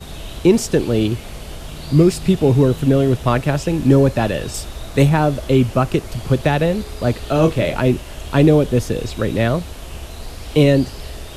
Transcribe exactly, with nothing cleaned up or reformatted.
instantly, most people who are familiar with podcasting know what that is. They have a bucket to put that in. Like, okay, I, I know what this is right now. And